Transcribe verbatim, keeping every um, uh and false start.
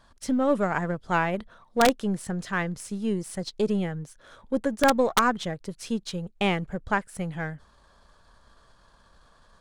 "Timover," I replied, liking sometimes to use such idioms, with the double object of teaching and perplexing her.